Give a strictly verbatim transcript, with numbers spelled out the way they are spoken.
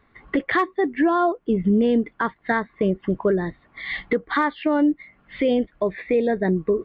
The cathedral is named after Saint Nicholas, the patron saint of sailors and boats.